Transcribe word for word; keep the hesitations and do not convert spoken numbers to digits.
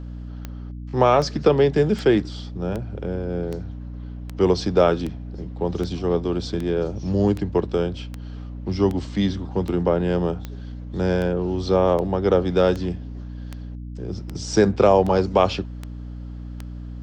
mas que também tem defeitos, né? É, velocidade contra esses jogadores seria muito importante. Um jogo físico contra o Ibanema, né? Usar uma gravidade central mais baixa